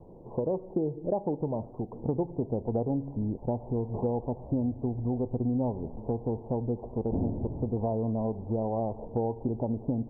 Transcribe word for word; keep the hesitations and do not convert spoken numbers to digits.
Chorowcy Rafał Tomaszczuk. Produkty te, podarunki trafią do pacjentów długoterminowych. Są to osoby, które często przebywają na oddziałach po kilka miesięcy.